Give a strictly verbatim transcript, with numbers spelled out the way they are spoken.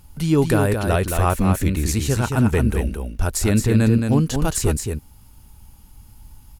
DioGuide-Leitfaden für die sichere Anwendung, Patientinnen und Patienten.